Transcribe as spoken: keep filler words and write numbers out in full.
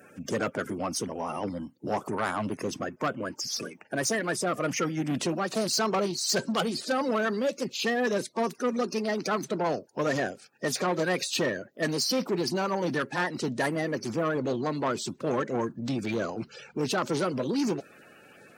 get up every once in a while and walk around because my butt went to sleep. And I say to myself, and I'm sure you do too, why can't somebody, somebody somewhere make a chair that's both good-looking and comfortable? Well, they have. It's called an X chair. And the secret is not only their patented dynamic variable lumbar support, or D V L, which offers unbelievable